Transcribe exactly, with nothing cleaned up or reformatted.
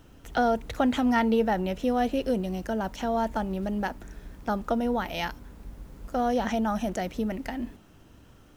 เออคนทำงานดีแบบเนี้ยพี่ว่าที่อื่นยังไงก็รับแค่ว่าตอนนี้มันแบบเราก็ไม่ไหวอ่ะก็อยากให้น้องเห็นใจพี่เหมือนกัน